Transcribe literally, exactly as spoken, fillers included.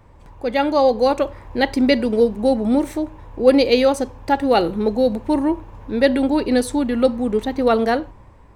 ko janngowo goto natti beddu goobu murfu woni e yoosa tatiwal mo goobu purru beddu ngu ina suudi lobbudu tatiwal ngal